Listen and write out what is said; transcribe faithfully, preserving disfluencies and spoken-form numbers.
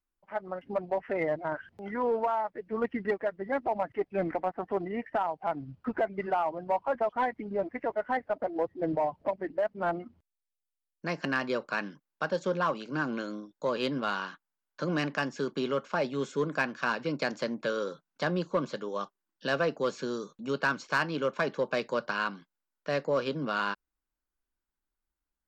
พันมันมันบ่แฟร์นะอยู่ว่าเป็นธุรกิจเดียวกันเป็นยังต้องมาเก็บเงินกับประชาชนอีก สามพัน คือการบินลาวมันบ่เขาเจ้าค่ายปีเงินคือเจ้าก็ค่ายกันหมดแม่นบ่ต้องเป็นแบบนั้นในขณะเดียวกันประชาชนลาวอีกนางหนึ่งก็เห็นว่าถึงแม้นการซื้อปีรถไฟอยู่ศูนย์การค้าเวียงจันทน์เซ็นเตอร์จะมีความสะดวกและไว้กว่าซื้ออยู่ตามสถานีรถไฟทั่วไปก็ตามแต่ก็เห็นว่า